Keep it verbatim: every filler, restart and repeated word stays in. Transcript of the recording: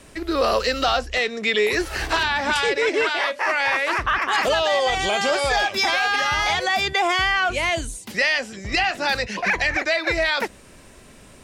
Duo in Los Angeles. Hi, Heidi. Hi, Frank. Hello, Atlanta. What's up, y'all? L A in the house. Yes. Yes, yes, honey. And today we have